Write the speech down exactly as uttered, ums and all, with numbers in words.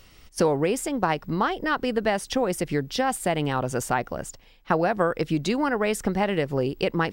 So a racing bike might not be the best choice if you're just setting out as a cyclist. However, if you do want to race competitively, it might